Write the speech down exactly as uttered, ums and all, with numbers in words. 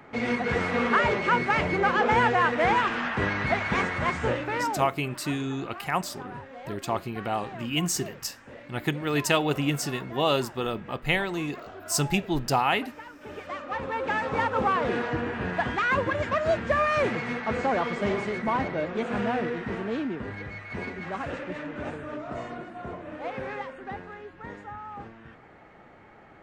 Hey, come back! You're not allowed out there! That's, that's the bill! He's talking to a counselor. They were talking about the incident. And I couldn't really tell what the incident was, but uh, apparently some people died. We're going the other way! But no, what are, what are you doing? I'm sorry, officer, it's, it's my bird. Yes, I know, it was an emu. It was like a Christmas. Emu, that's the memories, whistle!